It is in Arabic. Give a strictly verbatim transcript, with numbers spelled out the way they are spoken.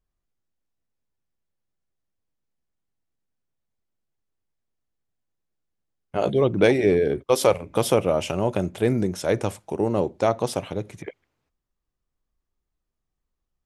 لا، دورك ده كسر كسر عشان هو كان ترندنج ساعتها في الكورونا وبتاع، كسر حاجات كتير.